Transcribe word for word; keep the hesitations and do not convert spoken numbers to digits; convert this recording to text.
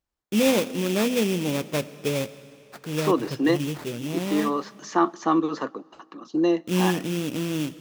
ね、もう何年にもわたって作られそうたですね。作品ですよ一ね。応さんさんぶさくになってますね。うんうんはい。うん。